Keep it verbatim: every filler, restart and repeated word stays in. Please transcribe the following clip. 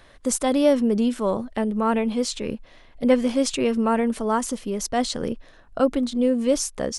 The study of medieval and modern history, and of the history of modern philosophy especially, opened new vistas